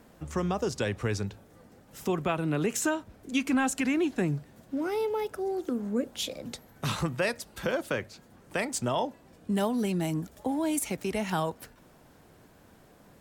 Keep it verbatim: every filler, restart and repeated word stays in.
For a Mother's Day present. Thought about an Alexa? You can ask it anything. Why am I called Richard? Oh, that's perfect. Thanks, Noel. Noel Leeming, always happy to help.